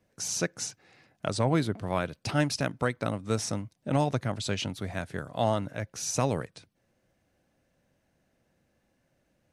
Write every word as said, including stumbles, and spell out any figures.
six. As always, we provide a timestamp breakdown of this and, and all the conversations we have here on Accelerate.